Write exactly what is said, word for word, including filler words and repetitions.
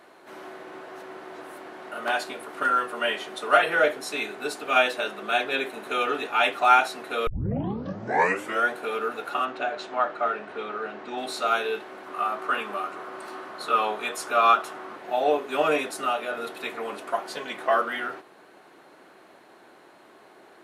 I'm asking for printer information. So right here I can see that this device has the magnetic encoder, the I-class encoder, the fair encoder, the contact smart card encoder, and dual-sided uh, printing module. So it's got all of, the only thing it's not got in this particular one is proximity card reader.